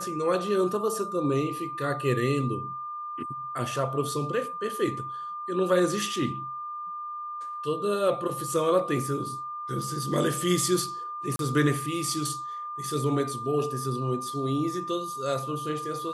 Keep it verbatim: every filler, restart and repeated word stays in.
assim, não adianta você também ficar querendo achar a profissão pre- perfeita, porque não vai existir. Toda profissão ela tem seus, tem os seus malefícios, tem seus benefícios, tem seus momentos bons, tem seus momentos ruins, e todas as profissões têm as suas